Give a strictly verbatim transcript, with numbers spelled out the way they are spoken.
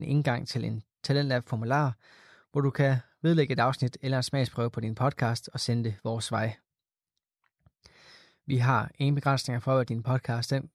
en indgang til en Talentlab formular, hvor du kan vedlægge et afsnit eller en smagsprøve på din podcast og sende det vores vej. Vi har ingen begrænsninger for, hvad din podcast den